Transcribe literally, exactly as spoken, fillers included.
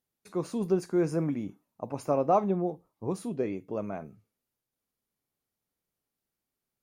Суздальської землі, а по-стародавньому – государі племен